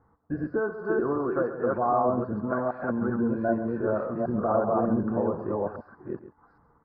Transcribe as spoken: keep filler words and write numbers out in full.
This serves to illustrate the violence and faction-ridden nature of Zimbabwean politics.